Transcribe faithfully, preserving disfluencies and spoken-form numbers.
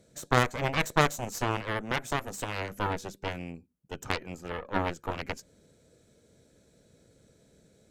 Xbox, I mean, Xbox and Sony, or Microsoft and Sony have always just been the titans that are always going against